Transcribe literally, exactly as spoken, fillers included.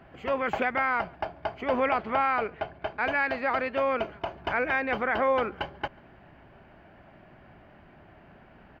شوفوا الشباب، شوفوا الأطفال الآن يزغردون، الآن يفرحون.